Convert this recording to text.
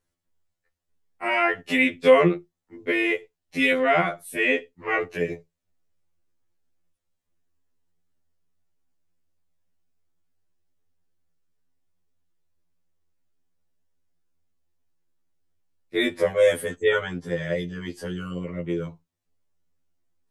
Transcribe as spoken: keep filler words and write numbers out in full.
A, Krypton. B, Tierra. C, Marte. Krypton, efectivamente, ahí te he visto yo rápido.